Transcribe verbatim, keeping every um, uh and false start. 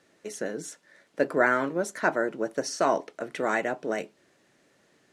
The ground was covered with the salt of dried-up lakes.